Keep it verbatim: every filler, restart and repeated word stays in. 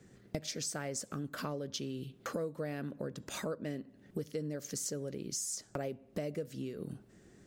exercise oncology program or department within their facilities. But I beg of you,